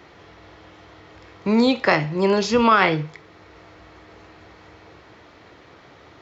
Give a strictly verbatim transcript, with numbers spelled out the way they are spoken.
ника не нажимай